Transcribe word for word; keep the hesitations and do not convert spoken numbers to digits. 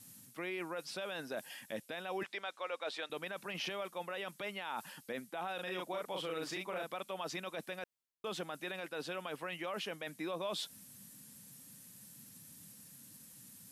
Prix Red Sevens está en la última colocación. Domina Prince Cheval con Brian Peña. Ventaja de medio cuerpo sobre el cinco, la de Parto Masino, que está en el segundo. Se mantiene en el tercero My Friend George en veintidós dos.